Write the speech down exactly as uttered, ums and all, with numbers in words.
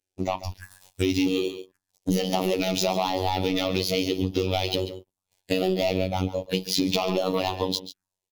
Vì thì dân tộc Việt Nam sao vai lại với nhau để xây dựng một tương lai chung. Cái vấn đề là đang có cái sự chọn lựa của Đảng Cộng sản.